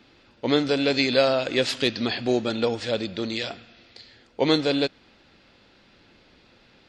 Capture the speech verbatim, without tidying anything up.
ومن ذا الذي لا يفقد محبوبا له في هذه الدنيا؟ ومن ذا الذي